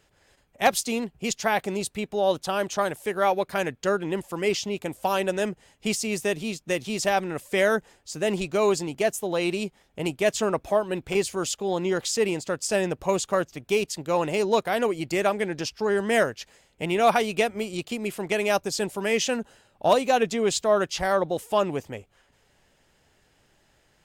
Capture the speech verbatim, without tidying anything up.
Epstein, he's tracking these people all the time, trying to figure out what kind of dirt and information he can find on them. He sees that he's that he's having an affair, so then he goes and he gets the lady, and he gets her an apartment, pays for her school in New York City, and starts sending the postcards to Gates and going, hey, look, I know what you did. I'm going to destroy your marriage. And you know how you get me? You keep me from getting out this information? All you got to do is start a charitable fund with me.